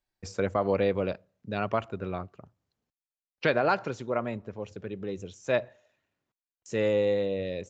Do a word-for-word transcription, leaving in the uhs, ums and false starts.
essere favorevole da una parte e dall'altra. Cioè dall'altra sicuramente forse per i Blazers, se, se,